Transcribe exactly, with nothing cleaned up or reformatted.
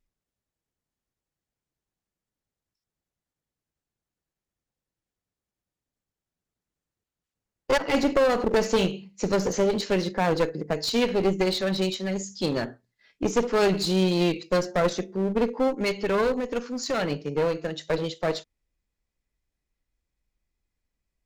É, é de boa, porque assim, se, você, se a gente for de carro de aplicativo, eles deixam a gente na esquina. E se for de transporte público, metrô, o metrô funciona, entendeu? Então, tipo, a gente pode